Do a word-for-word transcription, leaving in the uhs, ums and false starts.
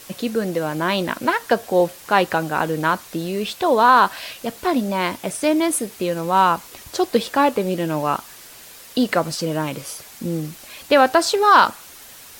気分ではないな、なんかこう不快感があるなっていう人はやっぱりね エスエヌエス っていうのはちょっと控えてみるのがいいかもしれないです。うん、で私は